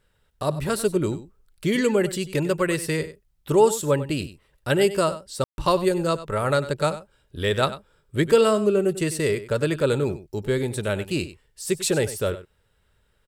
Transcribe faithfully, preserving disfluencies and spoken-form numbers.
అభ్యాసకులు కీళ్లు మడిచి కిందపడేసే త్రోస్ వంటి అనేక సంభావ్యంగా ప్రాణాంతక లేదా వికలాంగులను చేసే కదలికలను ఉపయోగించడానికి శిక్షణ ఇస్తారు.